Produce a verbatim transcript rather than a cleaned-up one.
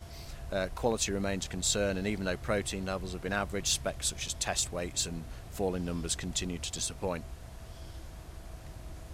Uh, quality remains a concern, and even though protein levels have been average, specs such as test weights and falling numbers continue to disappoint.